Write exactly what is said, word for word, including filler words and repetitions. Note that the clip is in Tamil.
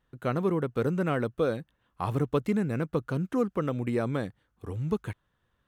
கணவரோட பிறந்த நாள் அப்ப அவர பத்தின நெனப்ப கண்ட்ரோல் பண்ண முடியாம ரொம்ப கஷ்டப்பட்டேன்.